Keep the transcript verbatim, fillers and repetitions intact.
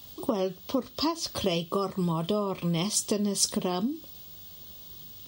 Wel, pwrpas creu gormod o ornest yn y sgrym.